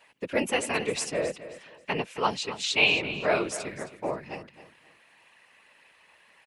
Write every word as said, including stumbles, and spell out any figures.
The princess understood, and a flush of shame rose to her forehead.